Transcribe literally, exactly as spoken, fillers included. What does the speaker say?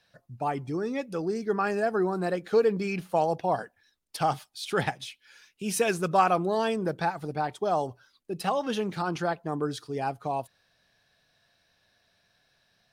By doing it, the league reminded everyone that it could indeed fall apart. Tough stretch. He says the bottom line the for the Pac twelve, the television contract numbers Kliavkoff